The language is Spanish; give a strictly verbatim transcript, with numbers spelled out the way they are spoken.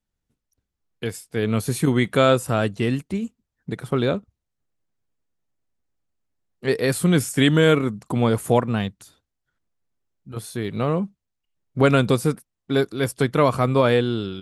Este, no sé si ubicas a Yelty, de casualidad. E- Es un streamer como de Fortnite. No sé, ¿no? ¿no? Bueno, entonces le, le estoy trabajando a él